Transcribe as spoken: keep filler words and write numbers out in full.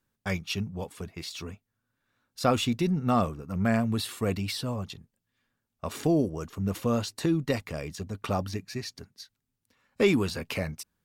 ancient Watford history, so she didn't know that the man was Freddie Sargent, a forward from the first two decades of the club's existence. He was a Kent,